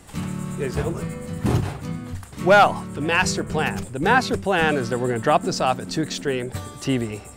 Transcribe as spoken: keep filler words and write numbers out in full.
You guys hold it? Well, the master plan. The master plan is that we're gonna drop this off at Two Extreme T V.